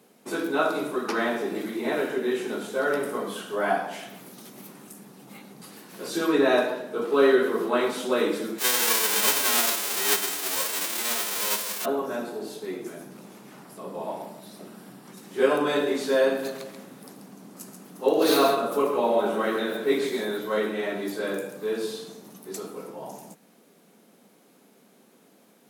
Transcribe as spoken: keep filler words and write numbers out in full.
He took nothing for granted. He began a tradition of starting from scratch, assuming that the players were blank slates who carried over no knowledge elemental statement of all. Gentlemen, he said, holding up a football in his right hand, a pigskin in his right hand, he said, this is a football.